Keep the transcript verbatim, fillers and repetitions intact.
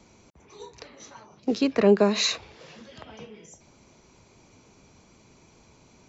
гидрогаш